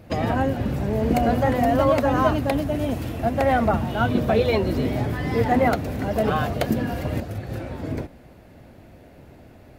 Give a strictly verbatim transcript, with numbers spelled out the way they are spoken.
தனியாம்பா நாளைக்கு பையில இருந்துச்சு தனியா தனியா